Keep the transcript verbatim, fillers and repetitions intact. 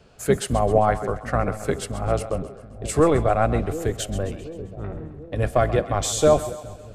fix my wife or trying to fix my husband. It's really about I need to fix me. And if I get myself